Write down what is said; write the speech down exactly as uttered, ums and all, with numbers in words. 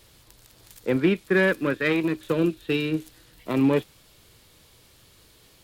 Im Weiteren muss einer gesund sein und muss